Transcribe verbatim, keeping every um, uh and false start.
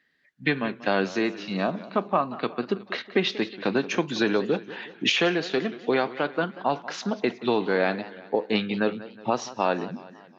Bir miktar zeytinyağı, kapağını kapatıp kırk beş dakikada çok güzel oluyor. Şöyle söyleyeyim, o yaprakların alt kısmı etli oluyor yani o enginarın has hali.